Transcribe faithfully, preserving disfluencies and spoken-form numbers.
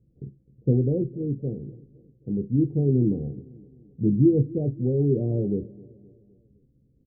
So with those three things, and with Ukraine in mind, would you assess where we are with